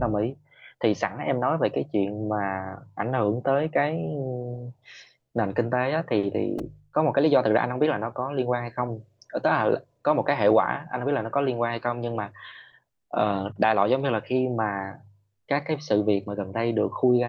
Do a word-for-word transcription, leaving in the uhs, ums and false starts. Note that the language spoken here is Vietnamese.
Đồng ý. Thì sẵn em nói về cái chuyện mà ảnh hưởng tới cái nền kinh tế á, thì thì có một cái lý do, thực ra anh không biết là nó có liên quan hay không. Tức là có một cái hệ quả, anh không biết là nó có liên quan hay không, nhưng mà uh, đại loại giống như là khi mà các cái sự việc mà gần đây được khui ra